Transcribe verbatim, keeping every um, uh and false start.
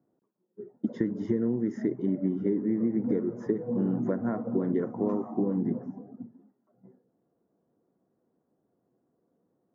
Icyo gihe numvise ibihe bibi bigarutse nkumva ntakongera kubaho ukundi.